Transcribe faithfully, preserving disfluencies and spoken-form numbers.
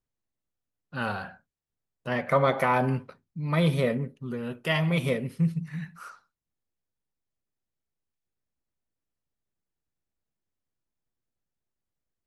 อ่าแต่กรรมการไม่เห็นหรือแกล้งไม่เห็น